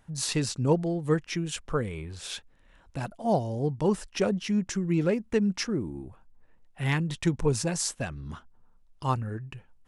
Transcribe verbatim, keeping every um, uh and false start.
his noble virtues praise, that all both judge you to relate them true, and to possess them honored